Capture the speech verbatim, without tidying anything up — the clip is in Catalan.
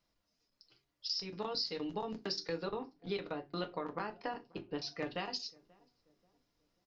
Si vols ser un bon pescador, lleva't la corbata i pescaràs.